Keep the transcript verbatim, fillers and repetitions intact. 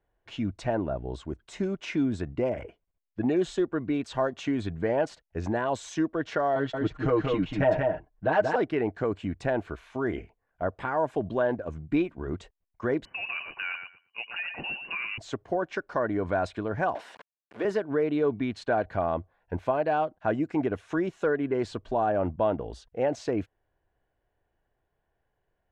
Q ten levels with two chews a day. The new SuperBeets Heart Chews Advanced is now supercharged with C O Q ten. That's like getting C O Q ten for free. Our powerful blend of beetroot, grapes, support your cardiovascular health. Visit radio beets dot com and find out how you can get a free thirty day supply on bundles and save